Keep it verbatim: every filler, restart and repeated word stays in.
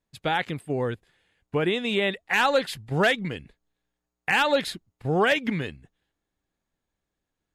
It's back and forth. But in the end, Alex Bregman, Alex Bregman